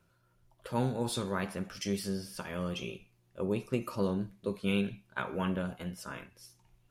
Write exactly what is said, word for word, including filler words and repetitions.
Tong also writes and produces "Sciology", a weekly column looking at wonder and science.